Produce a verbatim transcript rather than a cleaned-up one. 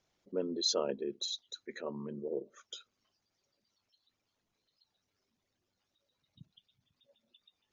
men decided to become involved.